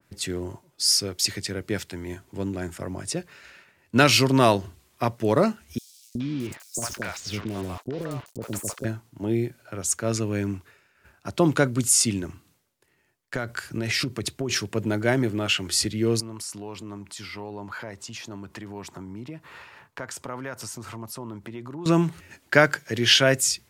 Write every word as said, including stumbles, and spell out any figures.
с психотерапевтами в онлайн-формате. Наш журнал «Опора» и подкаст журнала «Опора». В этом подкасте мы рассказываем о том, как быть сильным, как нащупать почву под ногами в нашем серьезном, сложном, тяжелом, хаотичном и тревожном мире, как справляться с информационным перегрузом, как решать